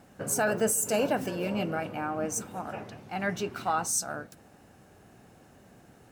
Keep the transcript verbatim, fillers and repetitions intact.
So the state of the union right now is hard. Energy costs are